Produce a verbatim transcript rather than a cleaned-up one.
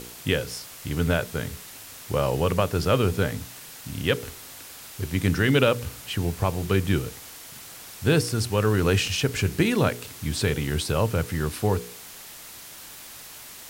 Yes, even that thing. Well, what about this other thing? Yep. If you can dream it up, she will probably do it. This is what a relationship should be like, you say to yourself after your fourth